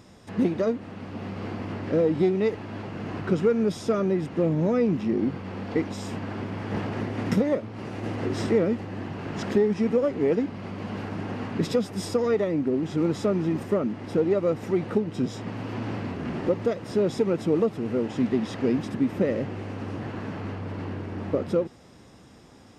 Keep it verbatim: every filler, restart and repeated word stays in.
pido uh, unit, because when the sun is behind you, it's clear. It's, you know, as clear as you'd like, really. It's just the side angles when the sun's in front, so the other three quarters. But that's uh, similar to a lot of L C D screens, to be fair. But uh,